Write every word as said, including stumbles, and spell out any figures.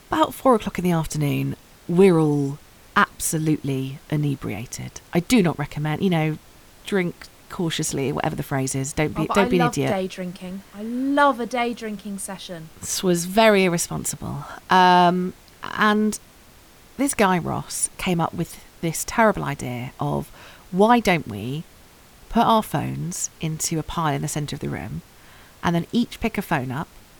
About four o'clock in the afternoon, we're all absolutely inebriated. I do not recommend, you know, drink cautiously, whatever the phrase is. Don't be, oh, don't I be an idiot. I love day drinking. I love a day drinking session. This was very irresponsible. Um, and this guy, Ross, came up with this terrible idea of, why don't we put our phones into a pile in the centre of the room and then each pick a phone up